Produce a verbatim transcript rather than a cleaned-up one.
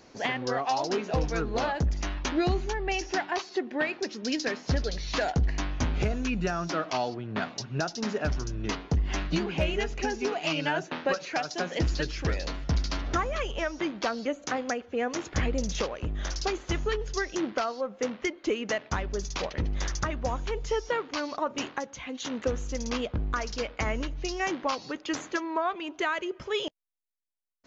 and we're always overlooked. Rules were made for us to break, which leaves our siblings shook. Hand-me-downs are all we know. Nothing's ever new. You hate us cause you ain't us, but trust us, it's the truth. Hi, I am the youngest. I'm my family's pride and joy. My siblings were irrelevant the day that I was born. I walk into the room, all the attention goes to me. I get anything I want with just a mommy, daddy, please.